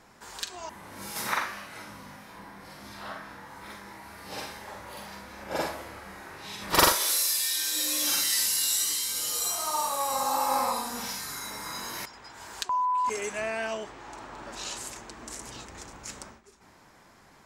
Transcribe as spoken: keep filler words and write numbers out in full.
Fucking hell.